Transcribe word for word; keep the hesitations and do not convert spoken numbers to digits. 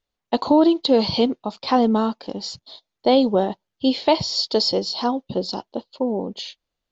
According to a hymn of Callimachus, they were Hephaestus's helpers at the forge.